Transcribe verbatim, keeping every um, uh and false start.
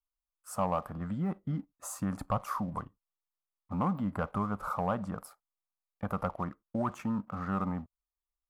салат оливье и сельдь под шубой. Многие готовят холодец. Это такой очень жирный